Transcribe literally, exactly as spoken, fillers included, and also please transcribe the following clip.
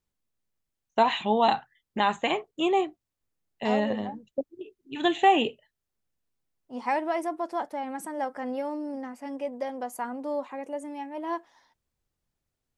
صح، هو نعسان ينام، اه آه بالظبط. يفضل فايق. يحاول بقى يظبط وقته، يعني مثلا لو كان يوم نعسان جدا بس عنده حاجات لازم يعملها،